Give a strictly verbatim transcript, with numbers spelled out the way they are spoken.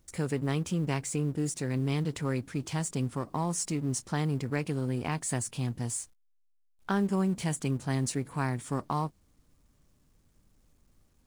COVID nineteen vaccine booster and mandatory pre-testing for all students planning to regularly access campus. Ongoing testing plans required for all